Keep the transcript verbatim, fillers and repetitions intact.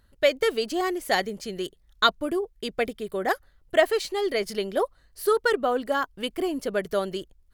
పెద్ద విజయాన్ని సాధించింది, అప్పుడు, ఇప్పటికీ కూడా ప్రొఫెషనల్ రెజ్లింగ్లో సూపర్ బౌల్గా విక్రయించబడుతోంది.